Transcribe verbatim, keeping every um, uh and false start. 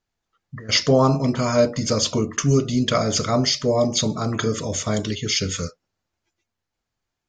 Der Sporn unterhalb dieser Skulptur diente als Rammsporn zum Angriff auf feindliche Schiffe.